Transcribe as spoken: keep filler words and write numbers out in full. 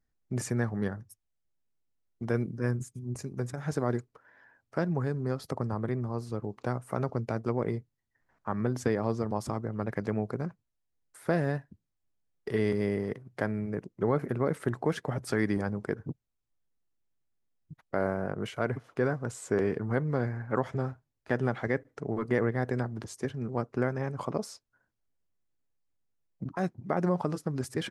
نسيناهم يعني. ده ده نس- ده نسينا حاسب عليهم. فالمهم يا اسطى كنا عمالين نهزر وبتاع، فانا كنت قاعد اللي هو ايه، عمال زي اهزر مع صاحبي، عمال اكلمه وكده. ف إيه كان الواقف الواقف في الكشك واحد صعيدي يعني وكده. فمش عارف كده، بس المهم رحنا كلنا الحاجات ورجعت نلعب بلاي ستيشن وطلعنا يعني خلاص. بعد بعد ما خلصنا بلاي ستيشن